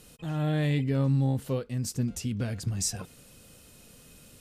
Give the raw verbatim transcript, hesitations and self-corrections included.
I go more for instant tea bags myself.